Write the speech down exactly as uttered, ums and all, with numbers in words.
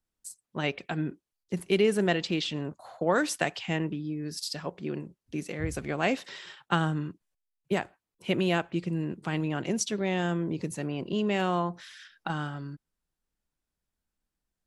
like um, it, it is a meditation course that can be used to help you in these areas of your life. Um, yeah, hit me up. You can find me on Instagram. You can send me an email. Um,